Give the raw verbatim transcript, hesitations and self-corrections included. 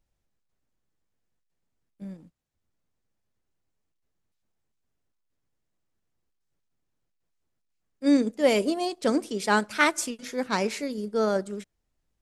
嗯嗯，对，因为整体上它其实还是一个就是。